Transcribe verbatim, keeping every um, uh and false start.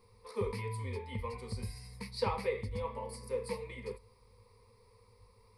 特别注意的地方就是下背一定要保持在中立的。